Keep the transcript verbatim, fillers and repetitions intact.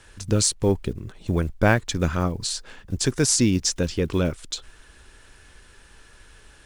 Thus spoken, he went back to the house and took the seeds that he had left.